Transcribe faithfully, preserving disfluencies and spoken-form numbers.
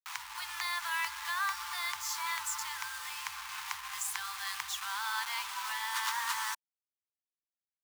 We never got the chance to leave this old and trodden ground.